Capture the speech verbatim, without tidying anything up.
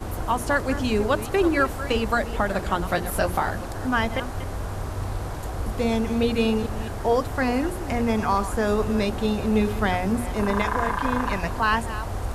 I'll start with you. What's been your favorite part of the conference so far? My favorite has been meeting old friends and then also making new friends in the networking, in the class.